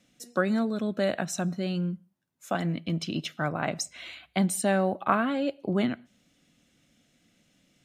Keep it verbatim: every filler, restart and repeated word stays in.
bring a little bit of something fun into each of our lives. And so I went